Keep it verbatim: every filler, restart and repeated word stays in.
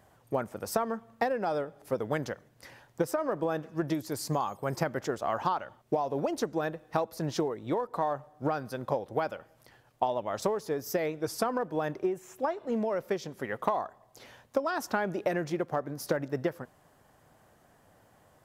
one for the summer and another for the winter. The summer blend reduces smog when temperatures are hotter, while the winter blend helps ensure your car runs in cold weather. All of our sources say the summer blend is slightly more efficient for your car. The last time the Energy Department studied the difference